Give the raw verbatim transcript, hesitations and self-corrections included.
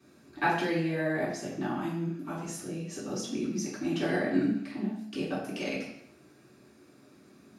After a year, I was like, no, I'm obviously supposed to be a music major, and kind of gave up the gig.